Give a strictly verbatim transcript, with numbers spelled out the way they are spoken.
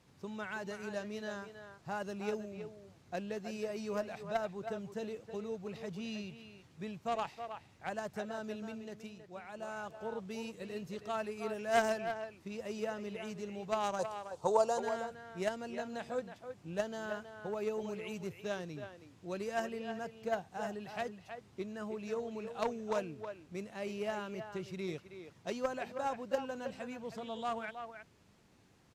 ثم عاد إلى منى هذا اليوم الذي يا أيها الأحباب تمتلئ قلوب الحجيج بالفرح على تمام المنة وعلى قرب الانتقال إلى الأهل في أيام العيد المبارك. هو لنا يا من لم نحج، لنا هو يوم العيد الثاني، ولأهل مكة أهل الحج إنه اليوم الأول من أيام التشريق. أيها الأحباب، دلنا الحبيب صلى الله عليه وسلم